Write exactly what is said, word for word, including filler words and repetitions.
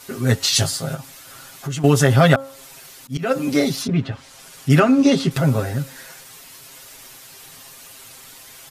외치셨어요. 구십오 세 현역. 이런 게 힙이죠. 이런 게 힙한 거예요.